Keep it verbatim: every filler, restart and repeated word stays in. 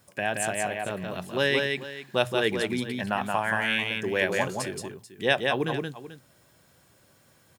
bad sciatica in the left leg. Left leg is weak and not firing the way I want it to. Yeah, I wouldn't.